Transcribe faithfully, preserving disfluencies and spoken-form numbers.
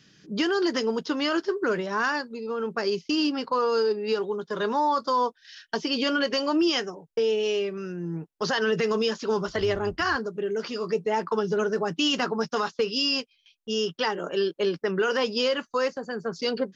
Yo no le tengo mucho miedo a los temblores, ¿ah? Vivimos en un país sísmico, he vivido algunos terremotos, así que yo no le tengo miedo. Eh, o sea, no le tengo miedo así como para salir arrancando, pero lógico que te da como el dolor de guatita, como esto va a seguir. Y claro, el, el temblor de ayer fue esa sensación que